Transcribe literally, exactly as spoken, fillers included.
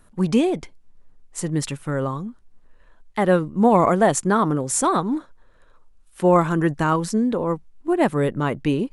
"We did," said Mister Furlong, "at a more or less nominal sum, four hundred thousand or whatever it might be."